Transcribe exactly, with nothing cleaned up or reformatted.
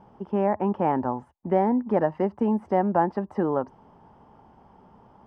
care and candles. Then get a fifteen stem bunch of tulips.